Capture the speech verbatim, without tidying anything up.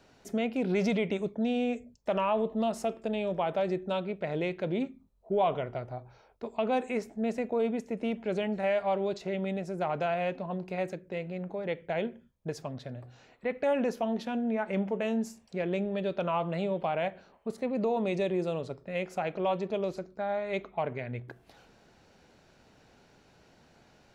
इसमें कि रिजिडिटी, उतनी तनाव उतना सख्त नहीं हो पाता जितना कि पहले कभी हुआ करता था। तो अगर इसमें से कोई भी स्थिति प्रेजेंट है और वो छः महीने से ज़्यादा है तो हम कह सकते हैं कि इनको इरेक्टाइल डिस्फंक्शन है। इरेक्टाइल डिस्फंक्शन या इम्पोटेंस या लिंग में जो तनाव नहीं हो पा रहा है उसके भी दो मेजर रीज़न हो सकते हैं, एक साइकोलॉजिकल हो सकता है, एक ऑर्गेनिक।